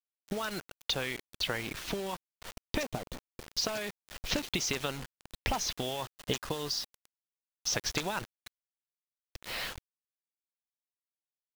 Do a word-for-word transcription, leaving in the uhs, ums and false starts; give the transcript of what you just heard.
one, two, three, four. Perfect. So fifty-seven plus four equals sixty-one.